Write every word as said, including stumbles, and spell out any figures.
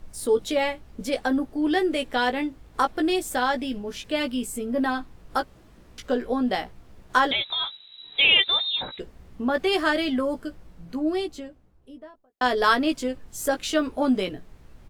सोचेआ जे अनुकूलन दे कारण अपने साह् दी मुश्कै गी सिंघना मुश्कल होंदा ऐ। मते हारे लोक दुएं च इदा पता लाने च सक्षम होंदे न।